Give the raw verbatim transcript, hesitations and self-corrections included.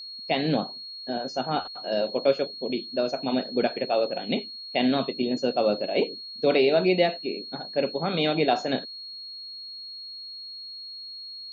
Canva සහ Photoshop පොඩි දවසක් මම ගොඩක් විතර කවර් කරන්නේ Canva පිටින්ස කවර් කරයි. ඒතකොට ඒ වගේ දෙයක් කරපුවාම මේ වගේ ලස්සන